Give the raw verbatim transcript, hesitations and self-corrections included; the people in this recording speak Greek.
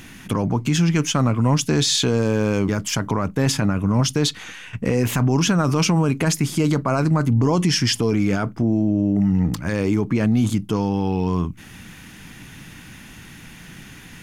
τρόπο και ίσως για τους αναγνώστες, για τους ακροατές αναγνώστες θα μπορούσα να δώσω μερικά στοιχεία, για παράδειγμα την πρώτη σου ιστορία που, η οποία ανοίγει το